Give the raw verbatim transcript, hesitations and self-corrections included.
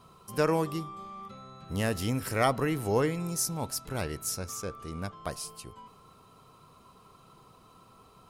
с дороги. Ни один храбрый воин не смог справиться с этой напастью.